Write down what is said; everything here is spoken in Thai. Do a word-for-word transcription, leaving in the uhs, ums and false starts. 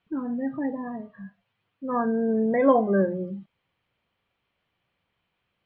นอนไม่ค่อยได้ค่ะ นอนไม่ลงเลย